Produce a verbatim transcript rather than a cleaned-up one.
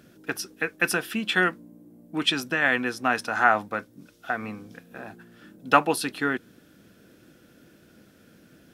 it's it's a feature which is there and is nice to have, but I mean, uh, double security